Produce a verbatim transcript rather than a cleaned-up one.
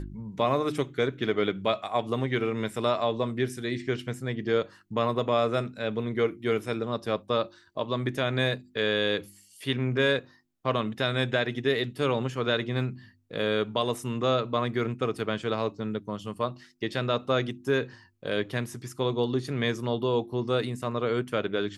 Bana da çok garip geliyor böyle. Ba- ablamı görüyorum mesela, ablam bir süre iş görüşmesine gidiyor. Bana da bazen e, bunun gör görsellerini atıyor. Hatta ablam bir tane e, filmde, pardon, bir tane dergide editör olmuş. O derginin e, balasında bana görüntüler atıyor. Ben şöyle halkın önünde konuştum falan. Geçen de hatta gitti, e, kendisi psikolog olduğu için mezun olduğu okulda insanlara öğüt verdi birazcık.